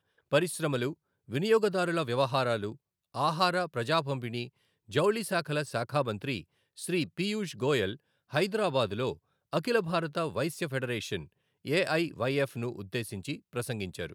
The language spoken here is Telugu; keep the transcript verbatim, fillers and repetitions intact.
పరిశ్రమలు, వినియోగదారుల వ్యవహారాలు, ఆహార, ప్రజాపంపిణీ, జౌళి శాఖల శాఖా మంత్రి శ్రీ పీయూష్ గోయల్ హైదరాబాదులో అఖిల భారత వైశ్య ఫెడరేషన్, ఎఐవైఎఫ్ ను ఉద్దేశించి ప్రసంగించారు.